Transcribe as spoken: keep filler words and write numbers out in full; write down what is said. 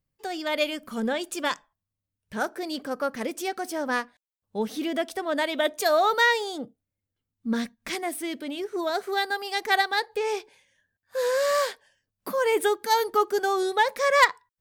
と言われるこの市場。特にここカルチ横丁は、お昼時ともなれば超満員。真っ赤なスープにふわふわの身が絡まって、ああ、これぞ韓国のうま辛。